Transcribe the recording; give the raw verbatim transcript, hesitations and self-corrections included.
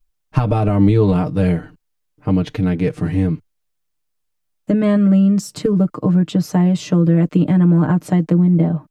How about our mule out there? How much can I get for him? The man leans to look over Josiah's shoulder at the animal outside the window.